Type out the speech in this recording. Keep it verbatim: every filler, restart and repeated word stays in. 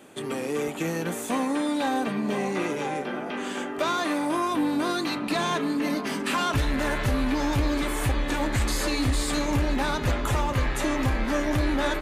Making a fool out of me. By a woman, you got me howling at the moon. If I don't see you soon, I'll be crawling to my room.